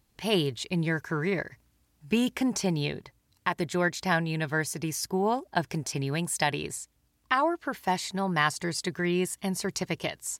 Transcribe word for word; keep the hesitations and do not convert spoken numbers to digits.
page in your career. Be continued at the Georgetown University School of Continuing Studies. Our professional master's degrees and certificates